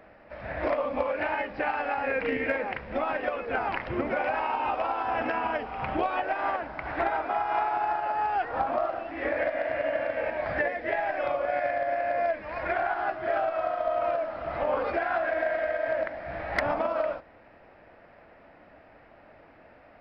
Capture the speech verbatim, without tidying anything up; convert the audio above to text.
Como la hinchada de Tigre, no hay otra, nunca la van a igualar jamás. Vamos Tigre, te quiero ver campeón otra vez. Vamos.